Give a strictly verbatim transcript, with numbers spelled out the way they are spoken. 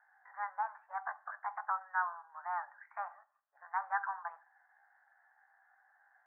La tendència pot portar cap a un nou model docent i donar lloc a un veritable